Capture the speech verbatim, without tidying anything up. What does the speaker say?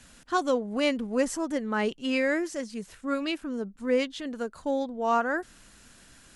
How the wind whistled in my ears as you threw me from the bridge into the cold water.